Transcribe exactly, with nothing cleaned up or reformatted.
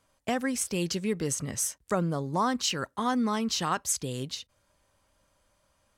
every stage of your business, from the launch your online shop stage